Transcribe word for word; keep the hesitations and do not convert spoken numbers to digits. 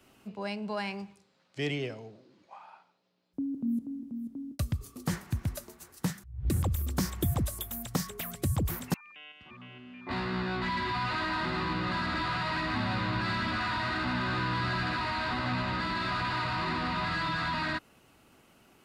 Boing, boing. Video.